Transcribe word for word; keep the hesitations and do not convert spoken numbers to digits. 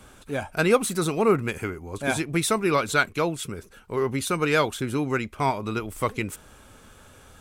Yeah. And he obviously doesn't want to admit who it was, because yeah. it'll be somebody like Zach Goldsmith, or it'll be somebody else who's already part of the little fucking...